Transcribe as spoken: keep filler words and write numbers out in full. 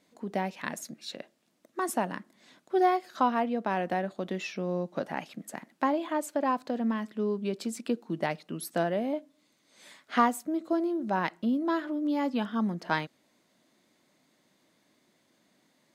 کودک حذف میشه. مثلا کودک خواهر یا برادر خودش رو کتک میزنه. برای حذف رفتار مطلوب یا چیزی که کودک دوست داره حذف میکنیم و این محرومیت یا همون تایم